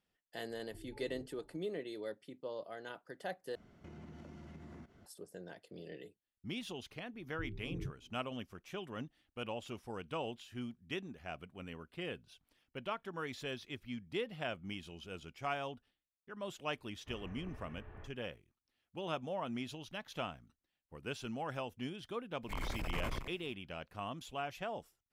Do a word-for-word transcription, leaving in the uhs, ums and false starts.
And then if you get into a community where people are not protected within that community. Measles can be very dangerous, not only for children, but also for adults who didn't have it when they were kids. But Doctor Murray says if you did have measles as a child, you're most likely still immune from it today. We'll have more on measles next time. For this and more health news, go to W C B S eight eighty dot com slash health.